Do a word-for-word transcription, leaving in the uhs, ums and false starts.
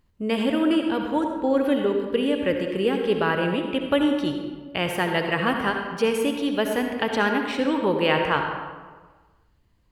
नेहरू ने अभूतपूर्व लोकप्रिय प्रतिक्रिया के बारे में टिप्पणी की, ऐसा लग रहा था जैसे कि वसंत अचानक शुरू हो गया था।